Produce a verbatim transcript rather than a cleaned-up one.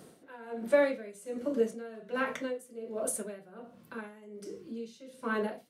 Um, very, very simple. There's no black notes in it whatsoever, and you should find that